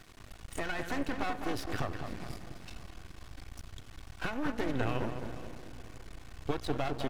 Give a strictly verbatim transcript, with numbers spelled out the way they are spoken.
And I think about this cup. How would they know what's about to